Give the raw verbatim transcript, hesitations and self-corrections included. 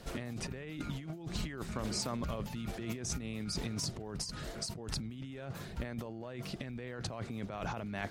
And today you will hear from some of the biggest names in sports, sports media, and the like, and they are talking about how to